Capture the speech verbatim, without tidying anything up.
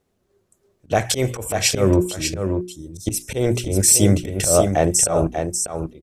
Lacking professional routine, his paintings seem bitter and sounding.